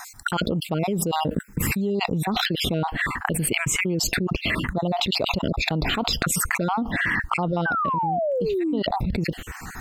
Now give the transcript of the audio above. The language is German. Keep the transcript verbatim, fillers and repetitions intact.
Art und Weise viel sachlicher, als es eben Sirius tut, weil er natürlich auch den Abstand hat, das ist klar, aber ähm, ich finde einfach diese